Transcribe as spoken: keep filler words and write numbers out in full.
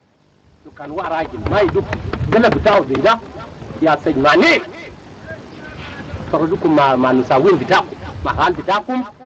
كان هو راجل ما يدق قلب بتاعه زي ده يا سجمانين فرجوكم مع مع المساوين بتاعكم مع حال بتاعكم